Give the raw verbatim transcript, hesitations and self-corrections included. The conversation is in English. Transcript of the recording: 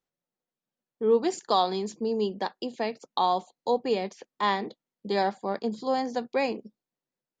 Rubis colonies mimic the effects of opiates and, therefore, influence the brain.